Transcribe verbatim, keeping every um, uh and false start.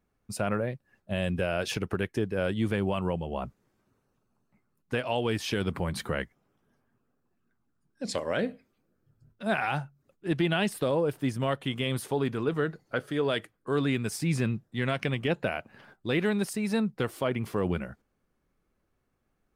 Saturday, and uh, should have predicted uh, Juve won, Roma won. They always share the points, Craig. That's all right. Yeah, it'd be nice though if these marquee games fully delivered. I feel like early in the season you're not going to get that. Later in the season, they're fighting for a winner.